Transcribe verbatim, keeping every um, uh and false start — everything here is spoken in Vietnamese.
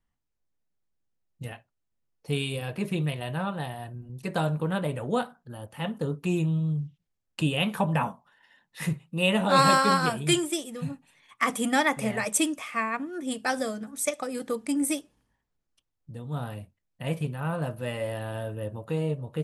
Dạ. Thì à, cái phim này là nó là cái tên của nó đầy đủ á là Thám Tử Kiên kỳ án không đầu. Nghe nó hơi hơi kinh À, dị. kinh dị đúng không? À thì nó là thể Dạ, loại trinh thám thì bao giờ nó cũng sẽ có yếu tố kinh dị. đúng rồi. Đấy thì nó là về à, về một cái một cái